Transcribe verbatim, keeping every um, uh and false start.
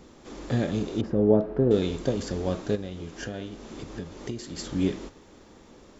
uh it's a water you thought it's a water then you try it the taste is weird